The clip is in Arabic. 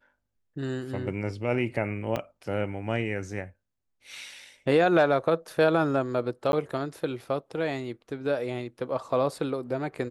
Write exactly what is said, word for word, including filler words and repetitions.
امم. فبالنسبة لي كان وقت مميز يعني. هي العلاقات فعلا لما بتطول كمان في الفترة، يعني بتبدأ، يعني بتبقى خلاص اللي قدامك